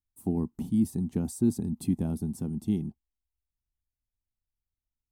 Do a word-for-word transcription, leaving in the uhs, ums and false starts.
for Peace and Justice in two thousand seventeen.